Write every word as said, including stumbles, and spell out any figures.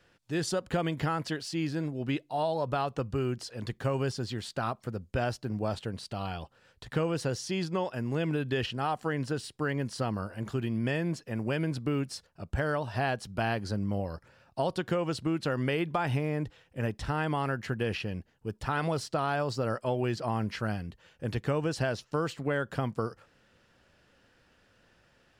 This upcoming concert season will be all about the boots, and Tecovas is your stop for the best in Western style. Tecovas has seasonal and limited edition offerings this spring and summer, including men's and women's boots, apparel, hats, bags, and more. All Tecovas boots are made by hand in a time-honored tradition with timeless styles that are always on trend. And Tecovas has first wear comfort